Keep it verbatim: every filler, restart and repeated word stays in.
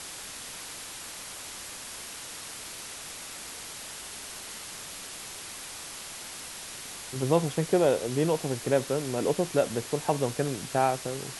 بالظبط، عشان كده دي نقطة في الكلاب، فاهم؟ ما القطط لا بتكون حافظة مكان بتاعها، فاهم؟